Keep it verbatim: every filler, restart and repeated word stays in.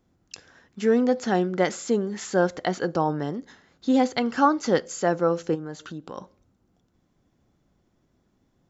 During the time that Singh served as a doorman, he has encountered several famous people.